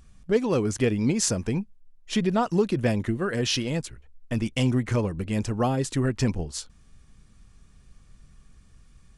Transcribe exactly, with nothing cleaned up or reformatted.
Bigelow is getting me something." She did not look at Vancouver as she answered, and the angry color began to rise to her temples.